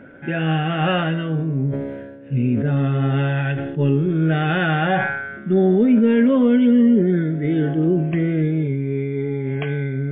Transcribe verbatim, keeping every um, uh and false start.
தியானம் செய்தால் கொல்லா நோய்களோடு